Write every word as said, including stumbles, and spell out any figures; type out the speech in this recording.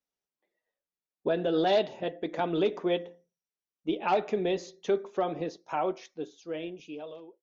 When the lead had become liquid, the alchemist took from his pouch the strange yellow